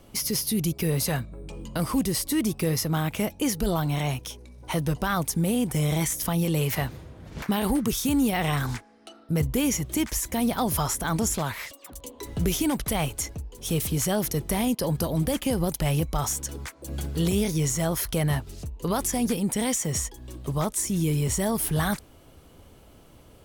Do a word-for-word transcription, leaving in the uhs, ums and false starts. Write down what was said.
is de studiekeuze. Een goede studiekeuze maken is belangrijk. Het bepaalt mee de rest van je leven. Maar hoe begin je eraan? Met deze tips kan je alvast aan de slag. Begin op tijd. Geef jezelf de tijd om te ontdekken wat bij je past. Leer jezelf kennen. Wat zijn je interesses? Wat zie je jezelf later?